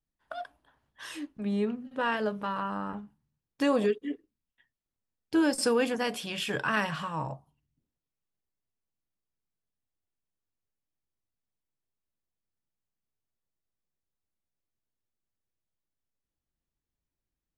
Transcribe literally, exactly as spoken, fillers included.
明白了吧？对，我觉得这对，所以我一直在提示爱好。